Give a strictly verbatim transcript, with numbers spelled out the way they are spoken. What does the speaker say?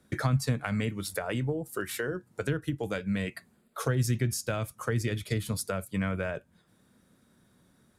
the content I made was valuable for sure, but there are people that make crazy good stuff, crazy educational stuff, you know, that